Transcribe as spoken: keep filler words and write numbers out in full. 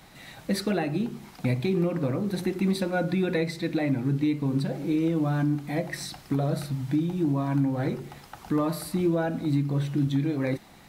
यसको लागि यहाँ केही नोट गरौँ। जस्तै तिमीसँग दुईवटा स्ट्रेट लाइनहरू दिएको हुन्छ, ए वान x plus B one Y plus C one is equals to zero एउटा